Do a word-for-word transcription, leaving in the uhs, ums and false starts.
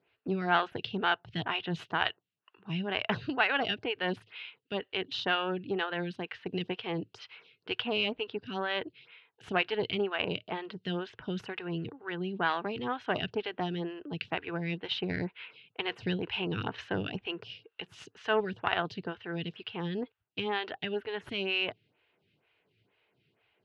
U R Ls that came up that I just thought, "Why would I why would I update this?" But it showed, you know, there was, like, significant decay, I think you call it. So I did it anyway, and those posts are doing really well right now. So I updated them in, like, February of this year, and it's really paying off. So I think it's so worthwhile to go through it if you can. And I was gonna say